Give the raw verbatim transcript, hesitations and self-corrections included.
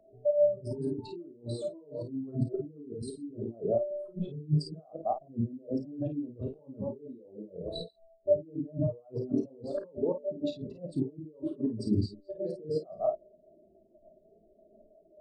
The material swirls more internally with the speed of light. Friction heats it up, often as energy in the form of radio waves. The event horizon telescope reached intense radio frequencies. Check this up.